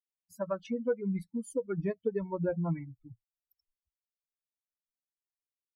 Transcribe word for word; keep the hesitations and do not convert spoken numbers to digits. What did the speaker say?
è stata al centro di un discusso progetto di ammodernamento.